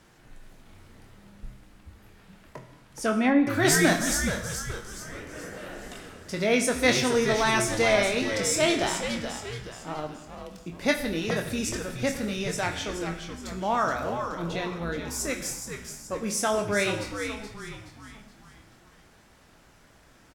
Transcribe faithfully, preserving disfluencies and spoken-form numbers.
So Merry Christmas! Merry Christmas. Today's officially the last day to say that. Um, Epiphany, the Feast of Epiphany, is actually tomorrow on January the sixth, but we celebrate